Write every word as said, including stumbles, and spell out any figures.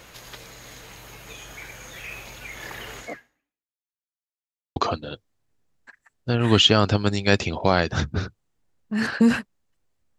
不可能。那如果是这样，他们应该挺坏的。